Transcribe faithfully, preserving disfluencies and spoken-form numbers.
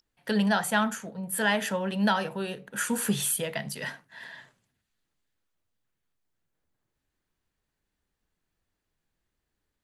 跟领导相处，你自来熟，领导也会舒服一些，感觉。